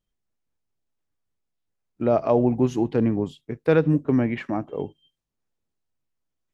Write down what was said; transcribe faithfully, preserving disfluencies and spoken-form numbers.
لا، اول جزء وتاني جزء، التالت ممكن ما يجيش معاك قوي.